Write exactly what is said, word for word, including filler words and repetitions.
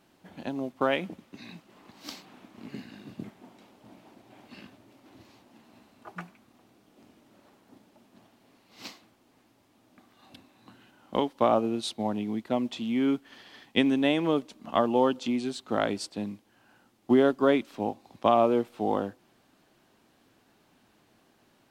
and we'll pray. Oh, Father, this morning we come to you in the name of our Lord Jesus Christ, and we are grateful, Father, for